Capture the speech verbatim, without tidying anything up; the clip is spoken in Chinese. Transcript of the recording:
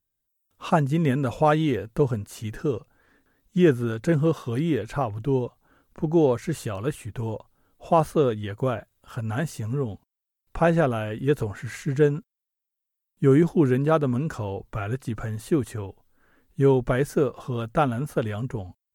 旱金莲的花叶都很奇特，叶子真和荷叶差不多，不过是小了许多，花色也怪，很难形容，拍下来也总是失真。有一户人家的门口摆了几盆绣球，有白色和淡蓝色两种，